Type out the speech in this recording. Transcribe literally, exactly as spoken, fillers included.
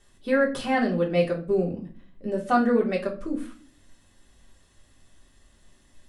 Here a cannon would make a boom, and the thunder would make a poof.